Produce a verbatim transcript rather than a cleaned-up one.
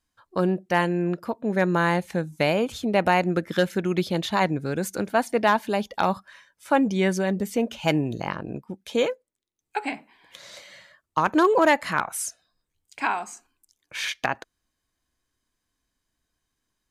Und dann gucken wir mal, für welchen der beiden Begriffe du dich entscheiden würdest und was wir da vielleicht auch von dir so ein bisschen kennenlernen. Okay? Okay. Ordnung oder Chaos? Chaos. Stadt